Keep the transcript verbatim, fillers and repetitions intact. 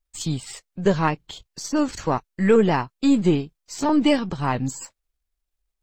six. Drac, sauve-toi, Lola, idée, Sander Brahms.